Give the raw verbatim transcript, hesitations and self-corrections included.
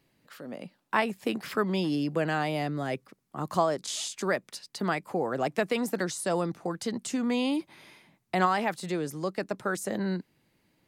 for me? I think for me, when I am like, I'll call it stripped to my core, like the things that are so important to me, and all I have to do is look at the person